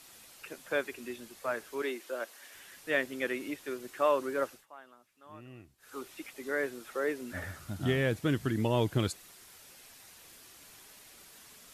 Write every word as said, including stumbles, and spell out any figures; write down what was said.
perfect conditions to play footy. So the only thing I got used to was the cold. We got off the plane last night. Mm. It was six degrees. It was freezing. Yeah, it's been a pretty mild kind of